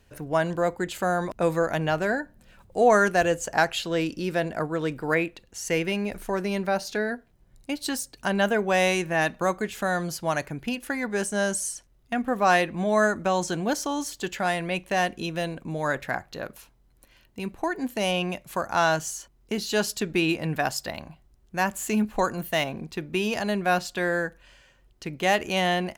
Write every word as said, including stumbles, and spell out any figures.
with one brokerage firm over another, or that it's actually even a really great saving for the investor. It's just another way that brokerage firms want to compete for your business and provide more bells and whistles to try and make that even more attractive. The important thing for us is just to be investing. That's the important thing, to be an investor, to get in